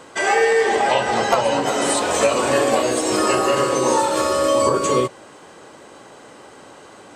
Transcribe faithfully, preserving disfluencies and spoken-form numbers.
Virtually.